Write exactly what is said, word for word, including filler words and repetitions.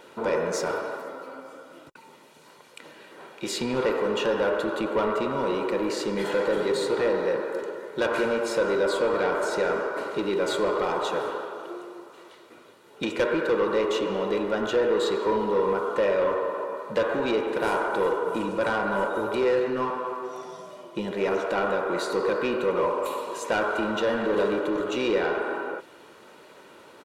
pensa. Il Signore conceda a tutti quanti noi, carissimi fratelli e sorelle, la pienezza della sua grazia e della sua pace. Il capitolo decimo del Vangelo secondo Matteo, da cui è tratto il brano odierno, in realtà da questo capitolo sta attingendo la liturgia